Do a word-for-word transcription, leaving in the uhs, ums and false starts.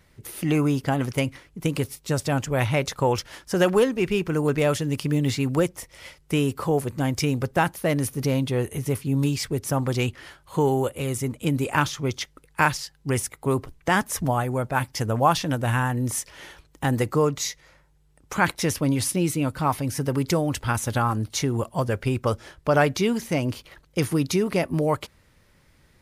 flu-y kind of a thing. You think it's just down to a head cold. So there will be people who will be out in the community with the COVID nineteen, but that then is the danger, is if you meet with somebody who is in, in the at-risk, at-risk group. That's why we're back to the washing of the hands and the good practice when you're sneezing or coughing, so that we don't pass it on to other people. But I do think if we do get more